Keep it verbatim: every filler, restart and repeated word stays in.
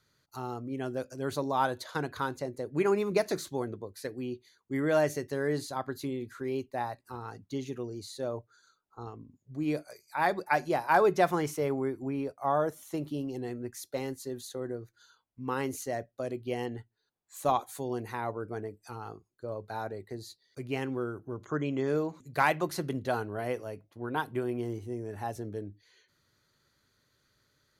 Um, you know, the, there's a lot, a ton of content that we don't even get to explore in the books, that we, we realize that there is opportunity to create that uh, digitally. So um, we, I, I, yeah, I would definitely say we, we are thinking in an expansive sort of mindset, but again, thoughtful in how we're going to uh, go about it. Because again, we're, we're pretty new. Guidebooks have been done, right? Like we're not doing anything that hasn't been